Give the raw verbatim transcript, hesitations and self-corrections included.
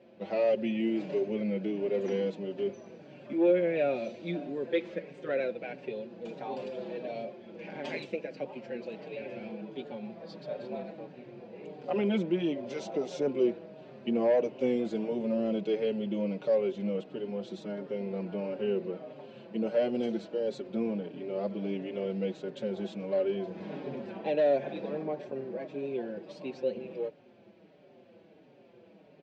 How I be used, but willing to do whatever they ask me to do. You were uh, you were a big threat out of the backfield in college, and uh, how do you think that's helped you translate to the N F L and become a success in the N F L? I mean, it's big just because simply, you know, all the things and moving around that they had me doing in college, you know, it's pretty much the same thing that I'm doing here. But, you know, having that experience of doing it, you know, I believe, you know, it makes that transition a lot easier. And uh, have you learned much from Reggie or Steve Slayton?